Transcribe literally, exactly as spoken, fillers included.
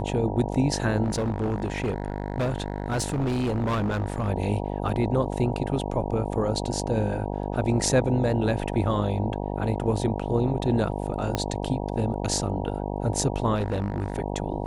capture with these hands on board the ship. But, as for me and my man Friday, I did not think it was proper for us to stir, having seven men left behind, and it was employment enough for us to keep them asunder, and supply them with victuals.